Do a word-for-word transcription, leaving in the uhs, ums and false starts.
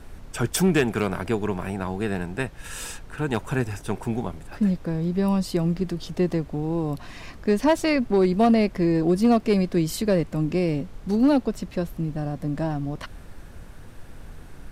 절충된 그런 악역으로 많이 나오게 되는데 그런 역할에 대해서 좀 궁금합니다. 그러니까요. 이병헌 씨 연기도 기대되고 그 사실 뭐 이번에 그 오징어 게임이 또 이슈가 됐던 게 무궁화 꽃이 피었습니다라든가 뭐